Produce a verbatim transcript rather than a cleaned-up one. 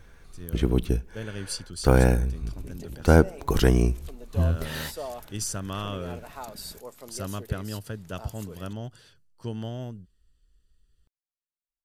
v životě. To je, to je koření. Et ça m'a, ça m'a permis en fait d'apprendre vraiment comment